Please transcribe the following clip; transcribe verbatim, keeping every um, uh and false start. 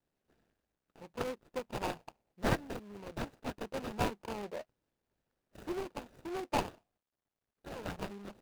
ここへ来てから何年にも出したことのない声で、閉めた閉めたと笑いまし